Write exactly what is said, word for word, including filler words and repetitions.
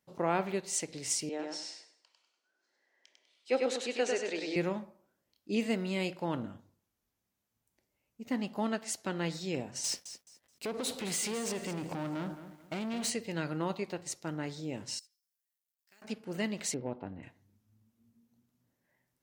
το προαύλιο της εκκλησίας και όπως κοίταζε τριγύρω είδε μία εικόνα. Ήταν η εικόνα της Παναγίας και όπως πλησίαζε την εικόνα ένιωσε την αγνότητα της Παναγίας, κάτι που δεν εξηγότανε.